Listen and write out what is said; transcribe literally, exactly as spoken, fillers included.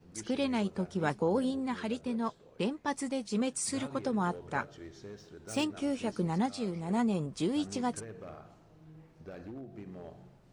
作れないときは強引な張り手の連発で自滅することもあった。せんきゅうひゃくななじゅうななねんじゅういちがつ